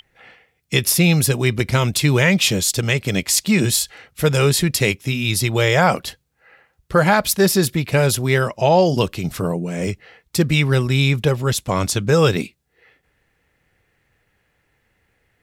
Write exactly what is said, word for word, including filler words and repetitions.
It seems that we've become too anxious to make an excuse for those who take the easy way out. Perhaps this is because we are all looking for a way to be relieved of responsibility.